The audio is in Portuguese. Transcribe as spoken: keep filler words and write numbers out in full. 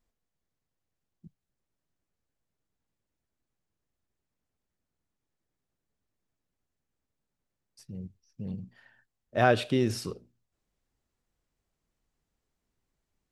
Sim, sim. É, acho que isso.